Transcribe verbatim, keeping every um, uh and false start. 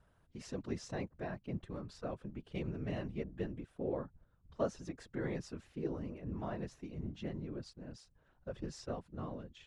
He simply sank back into himself and became the man he had been before, plus his experience of feeling and minus the ingenuousness of his self-knowledge.